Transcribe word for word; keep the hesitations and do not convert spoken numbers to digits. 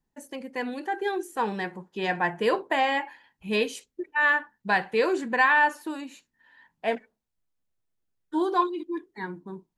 Você tem que ter muita atenção, né? Porque é bater o pé, respirar, bater os braços, é tudo ao mesmo tempo.